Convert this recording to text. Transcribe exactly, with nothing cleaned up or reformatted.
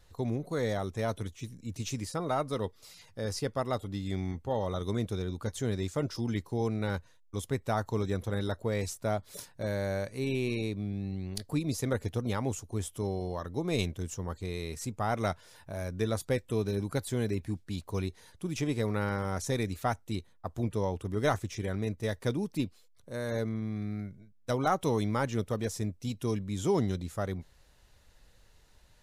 Comunque al Teatro I T C di San Lazzaro eh, si è parlato di un po' l'argomento dell'educazione dei fanciulli con lo spettacolo di Antonella Cuesta eh, e mh, qui mi sembra che torniamo su questo argomento, insomma, che si parla eh, dell'aspetto dell'educazione dei più piccoli. Tu dicevi che è una serie di fatti appunto autobiografici realmente accaduti. Ehm, da un lato immagino tu abbia sentito il bisogno di fare un